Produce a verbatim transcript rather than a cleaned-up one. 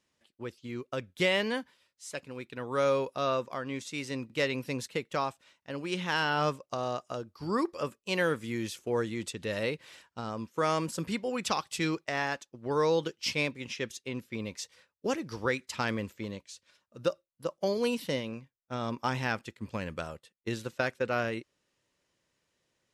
with you again. Second week in a row of our new season, getting things kicked off. And we have a, a group of interviews for you today um, from some people we talked to at World Championships in Phoenix. What a great time in Phoenix. The the only thing um, I have to complain about is the fact that I